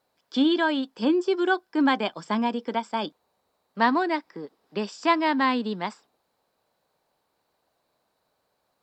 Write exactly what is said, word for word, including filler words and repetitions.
黄色い点字ブロックまでお下がりください。まもなく列車が参ります。